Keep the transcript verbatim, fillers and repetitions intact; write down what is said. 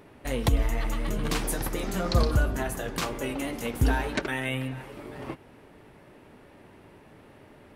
Hey, yeah, need some steam to roll up past the coping and take flight, man.